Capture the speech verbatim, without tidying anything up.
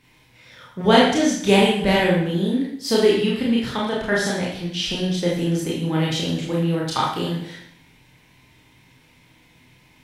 What does getting better mean so that you can become the person that can change the things that you want to change when you are talking